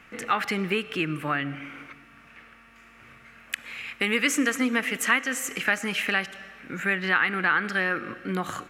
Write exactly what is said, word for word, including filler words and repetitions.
auf den Weg geben wollen. Wenn wir wissen, dass nicht mehr viel Zeit ist, ich weiß nicht, vielleicht würde der ein oder andere noch